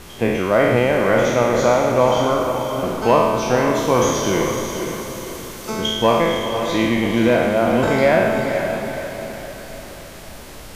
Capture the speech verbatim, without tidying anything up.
Take your right hand, rest it on the side of the dulcimer, and pluck the string as close to it. Just pluck it. See if you can do that without looking at it.